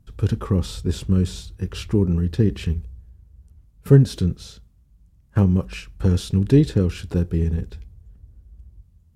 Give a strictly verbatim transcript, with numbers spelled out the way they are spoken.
to put across this most extraordinary teaching. For instance, how much personal detail should there be in it?